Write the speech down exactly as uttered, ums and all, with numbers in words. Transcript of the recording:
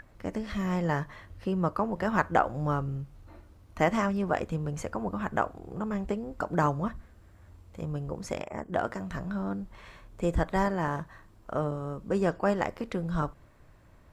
Cái thứ hai là khi mà có một cái hoạt động mà thể thao như vậy thì mình sẽ có một cái hoạt động nó mang tính cộng đồng á, thì mình cũng sẽ đỡ căng thẳng hơn. Thì thật ra là uh, bây giờ quay lại cái trường hợp